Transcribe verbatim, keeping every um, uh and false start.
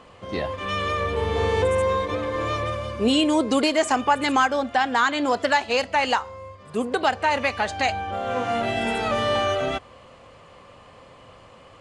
ನೀನು ದುಡಿದೆ ಸಂಪಾದನೆ ಮಾಡು ಅಂತ ನಾನೇನು ಒತ್ತಡ ಹೇರ್ತಾ ಇಲ್ಲ, ದುಡ್ಡು ಬರ್ತಾ ಇರ್ಬೇಕಷ್ಟೇ.